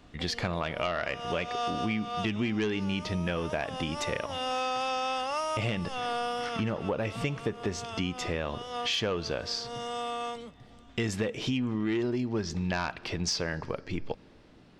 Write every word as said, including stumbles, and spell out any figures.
You're just kind of like, all right, like, we did we really need to know that detail? And, you know, what I think that this detail shows us is that he really was not concerned what people